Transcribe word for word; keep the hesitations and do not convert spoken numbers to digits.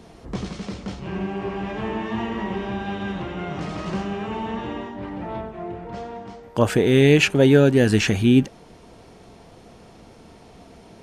قاف عشق و یادی از شهید